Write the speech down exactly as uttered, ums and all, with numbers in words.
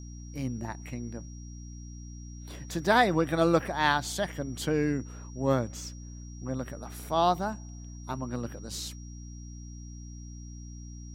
in that kingdom. Today we're going to look at our second two words. We're going to look at the Father and we're going to look at the Spirit.